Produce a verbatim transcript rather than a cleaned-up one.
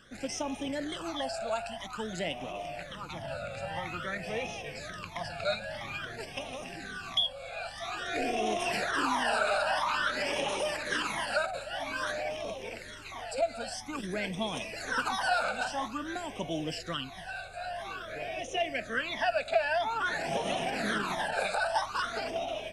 for something a little less likely to cause aggro. Some longer game, please. Nice and clean. Tempers still ran high, but the fans showed remarkable restraint. I say, referee, have a cow.